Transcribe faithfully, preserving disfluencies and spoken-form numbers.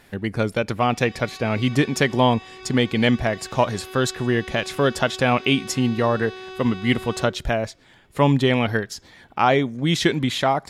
because that Devontae touchdown, he didn't take long to make an impact. Caught his first career catch for a touchdown, eighteen-yarder from a beautiful touch pass from Jalen Hurts. I we shouldn't be shocked